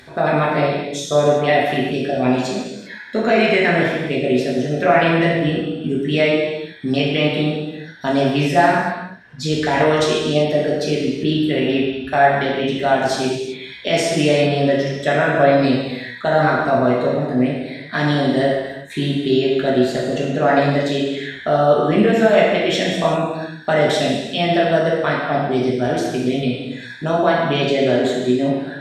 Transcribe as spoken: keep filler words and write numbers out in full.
તમારા માટે સો રૂપિયા ફી પે કરવાની છે. તો કઈ રીતે તમે ફી પે કરી શકો છો મિત્રો? આની અંદર યુપીઆઈ, નેટ બેન્કિંગ અને વિઝા જે કાર્ડો છે એ અંતર્ગત છે. રૂપી ક્રેડિટ કાર્ડ, ડેબિટ કાર્ડ છે. એસબીઆઈની અંદર ચલણ ભરીને કરવા માગતા હોય તો પણ તમે આની અંદર ફી પે કરી શકો છો મિત્રો. આની અંદર જે વિન્ડોઝ એપ્લિકેશન ફોર્મ કરેક્શન એ અંતર્ગત પાંચ પાંચ બે હજાર બાવીસથી લઈને નવ પાંચ બે હજાર બાવીસ સુધીનો